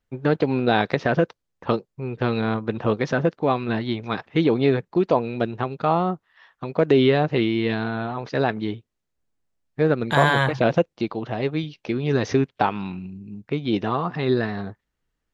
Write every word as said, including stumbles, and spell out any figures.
Nói chung là cái sở thích thường thường à, bình thường cái sở thích của ông là gì, mà ví dụ như là cuối tuần mình không có không có đi á, thì à, ông sẽ làm gì? Nếu là mình có một cái À, sở thích gì cụ thể, ví kiểu như là sưu tầm cái gì đó, hay là